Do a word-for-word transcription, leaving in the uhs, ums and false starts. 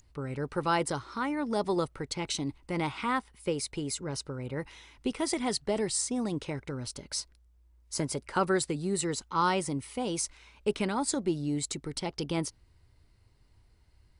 respirator provides a higher level of protection than a half-facepiece respirator because it has better sealing characteristics. Since it covers the user's eyes and face, it can also be used to protect against